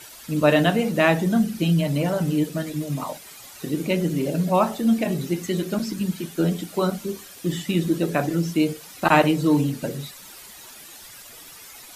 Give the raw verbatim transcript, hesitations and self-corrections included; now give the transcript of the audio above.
embora na verdade não tenha nela mesma nenhum mal. Isso que quer dizer, a morte não quer dizer que seja tão significante quanto os fios do teu cabelo ser pares ou ímpares.